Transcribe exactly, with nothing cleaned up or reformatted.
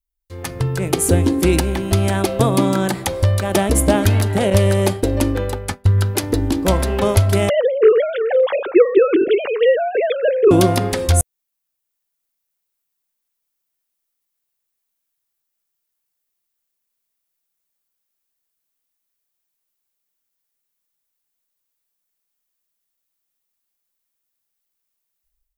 Pienso en ti, amor, cada instante. Como que tú